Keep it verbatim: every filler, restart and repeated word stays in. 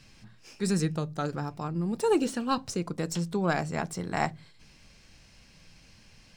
Kyllä se sitten ottaisi vähän pannuun. Mutta jotenkin se lapsi, kun tiedät, se tulee sieltä silleen